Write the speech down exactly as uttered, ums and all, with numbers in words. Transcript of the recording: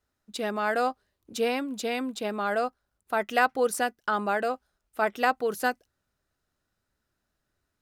झेमाडो, झेम झेम झेमाडो, फाटल्या पोरसांत आंबाडो, फाटल्या पोरसांत